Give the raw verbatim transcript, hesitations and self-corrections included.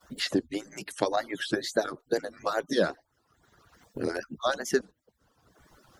işte binlik falan yükselişler dönemi vardı ya. Ee, maalesef